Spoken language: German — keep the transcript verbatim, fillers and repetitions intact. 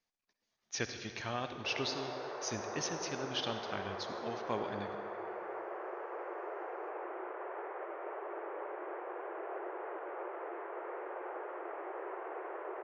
Zertifikat und Schlüssel sind essenzielle Bestandteile zum Aufbau einer